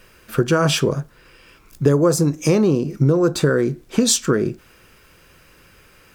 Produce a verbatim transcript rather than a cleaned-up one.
for Joshua. There wasn't any military history